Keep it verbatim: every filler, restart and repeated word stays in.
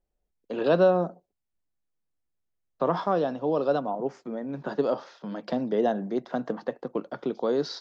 الغدا صراحة يعني هو الغدا معروف، بما ان انت هتبقى في مكان بعيد عن البيت فانت محتاج تاكل اكل كويس.